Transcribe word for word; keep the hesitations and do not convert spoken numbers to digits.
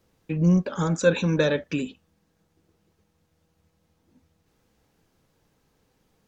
didn't answer him directly.